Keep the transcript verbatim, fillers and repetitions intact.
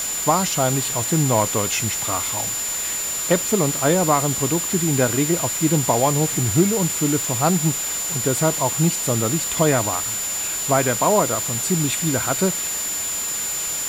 wahrscheinlich aus dem norddeutschen Sprachraum. Äpfel und Eier waren Produkte, die in der Regel auf jedem Bauernhof in Hülle und Fülle vorhanden und deshalb auch nicht sonderlich teuer waren. Weil der Bauer davon ziemlich viele hatte,